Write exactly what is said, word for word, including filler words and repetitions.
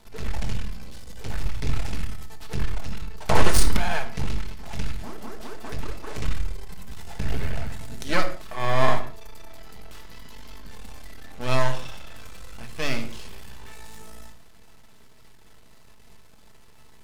Yep. Uh, well, I think